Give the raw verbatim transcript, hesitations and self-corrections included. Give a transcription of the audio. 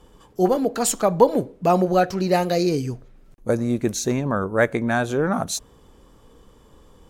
oba mu kasuka bomu bamubwatulirangayo eyo. Whether you could see him or recognize it or not.